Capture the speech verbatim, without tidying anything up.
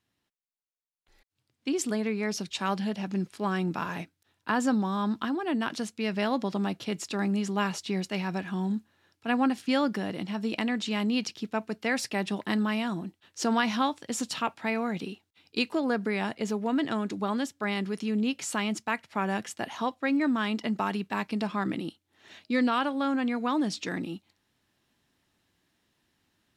These later years of childhood have been flying by. As a mom, I want to not just be available to my kids during these last years they have at home, but I want to feel good and have the energy I need to keep up with their schedule and my own. So my health is a top priority. Equilibria is a woman-owned wellness brand with unique science-backed products that help bring your mind and body back into harmony. You're not alone on your wellness journey.